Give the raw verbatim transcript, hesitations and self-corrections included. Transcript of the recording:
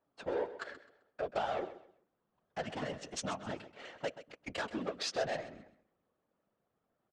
talk about, and again, it's, it's not like, like, like Gavin looks stunning,